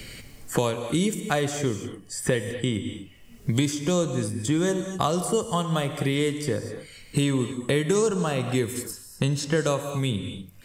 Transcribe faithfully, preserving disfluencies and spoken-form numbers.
For if I should, said he, bestow this jewel also on my creature, he would adore my gifts instead of me.